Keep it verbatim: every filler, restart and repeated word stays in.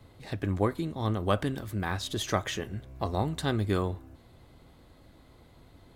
had been working on a weapon of mass destruction a long time ago.